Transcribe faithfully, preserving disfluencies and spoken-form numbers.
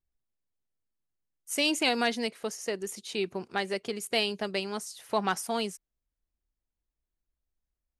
Sim, sim, eu imaginei que fosse ser desse tipo, mas é que eles têm também umas formações.